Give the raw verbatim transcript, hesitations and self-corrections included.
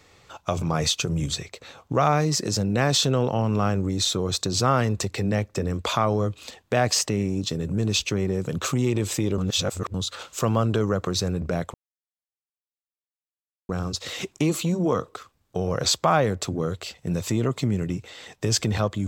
of Maestro Music. Rise is a national online resource designed to connect and empower backstage and administrative and creative theater professionals from underrepresented backgrounds. If you work or aspire to work in the theater community, this can help you